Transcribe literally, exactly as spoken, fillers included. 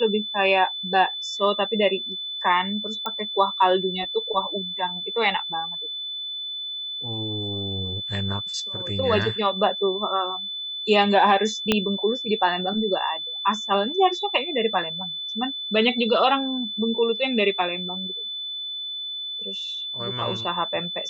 lebih kayak bakso tapi dari ikan, terus pakai kuah kaldunya tuh kuah udang. Itu enak banget. Oh, enak Tuh, itu sepertinya. wajib nyoba tuh. eh. Ya nggak harus di Bengkulu sih, di Palembang juga ada. Asalnya sih harusnya kayaknya dari Palembang. Cuman banyak juga orang Bengkulu tuh yang dari Palembang gitu. Terus Oh, buka emang usaha pempek